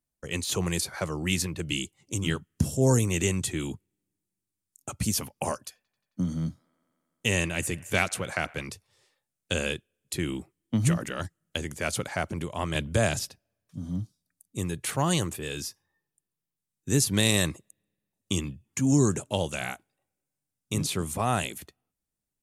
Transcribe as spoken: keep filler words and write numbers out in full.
and so many have a reason to be, and you're pouring it into a piece of art. Mm-hmm. And I think that's what happened uh, to mm-hmm. Jar Jar. I think that's what happened to Ahmed Best. Mm-hmm. And the triumph is this man endured all that and survived